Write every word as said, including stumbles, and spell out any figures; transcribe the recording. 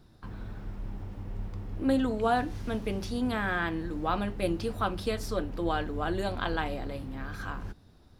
ไม่รู้ว่ามันเป็นที่งานหรือว่ามันเป็นที่ความเครียดส่วนตัวหรือว่าเรื่องอะไรอะไรอย่างเงี้ยค่ะ